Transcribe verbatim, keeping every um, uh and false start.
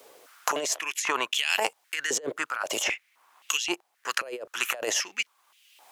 con istruzioni chiare ed esempi pratici. Così potrai applicare subito